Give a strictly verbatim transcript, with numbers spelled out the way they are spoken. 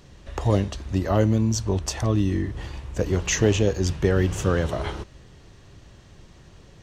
Point. The omens will tell you that your treasure is buried forever.